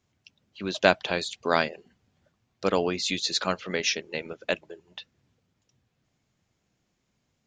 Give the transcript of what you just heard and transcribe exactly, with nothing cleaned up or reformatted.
He was baptized Brian, but always used his confirmation name of Edmund.